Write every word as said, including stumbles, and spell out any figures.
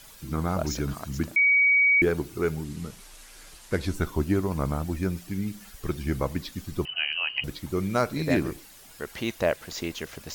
na náboženství, byť je, o které mluvíme. Takže se chodilo na náboženství, protože babičky si to, babičky to nařídily. Repeat that procedure for the